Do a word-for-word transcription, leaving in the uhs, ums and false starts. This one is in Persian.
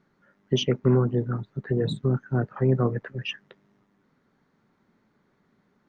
به شکل معجزه‌آسا تجسم خردهای رابطه باشد.